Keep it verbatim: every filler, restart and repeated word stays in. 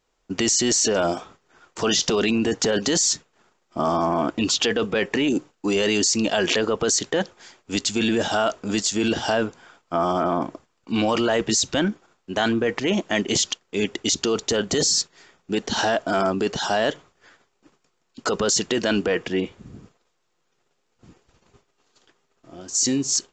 this is uh, for storing the charges. Uh, instead of battery we are using ultra capacitor, which will have which will have uh, more lifespan than battery, and it, it stores charges with high, uh, with higher capacity than battery. Uh, since